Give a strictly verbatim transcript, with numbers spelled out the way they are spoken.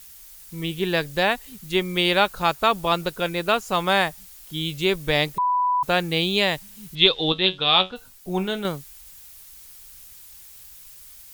मिगी लगदा ऐ जे मेरा खाता बंद करने दा समां ऐ की जे बैंक गी पता नेईं ऐ जे ओह्दे गाह्क कु'न न।